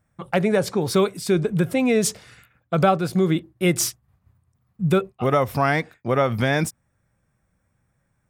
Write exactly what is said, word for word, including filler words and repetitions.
I think that's cool. So, so the, the thing is about this movie, it's the. What up, Frank? What up, Vince?